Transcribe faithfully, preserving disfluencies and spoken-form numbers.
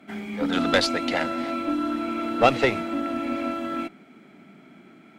They'll do the best they can. One thing.